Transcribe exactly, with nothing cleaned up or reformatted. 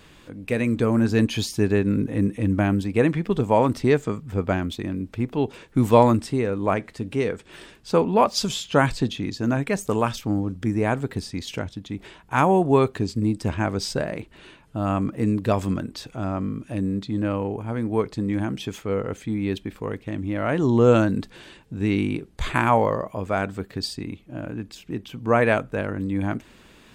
getting donors interested in, in, in BAMSI, getting people to volunteer for, for BAMSI, and people who volunteer like to give. So lots of strategies, and I guess the last one would be the advocacy strategy. Our workers need to have a say um, in government. Um, and, you know, having worked in New Hampshire for a few years before I came here, I learned the power of advocacy. Uh, it's, it's right out there in New Hampshire.